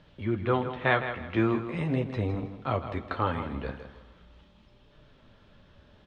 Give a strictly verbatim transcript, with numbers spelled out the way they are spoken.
You don't have to do anything of the kind.